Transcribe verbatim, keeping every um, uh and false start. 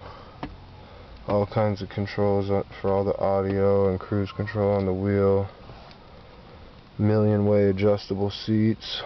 all kinds of controls for all the audio and cruise control on the wheel. Million way adjustable seats.